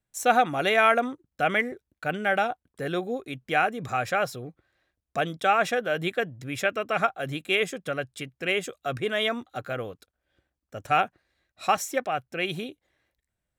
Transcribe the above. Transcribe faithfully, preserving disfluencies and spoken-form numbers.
सः मलयाळम्, तमिळ्, कन्नड, तेलुगु इत्यादिभाषासु पञ्चाशदधिकद्विशततः अधिकेषु चलच्चित्रेषु अभिनयम् अकरोत्, तथा हास्यपात्रैः